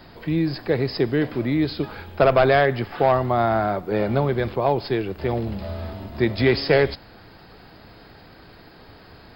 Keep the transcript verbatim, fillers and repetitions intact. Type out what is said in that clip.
Física, receber por isso, trabalhar de forma é, não eventual, ou seja, ter, um, ter dias certos.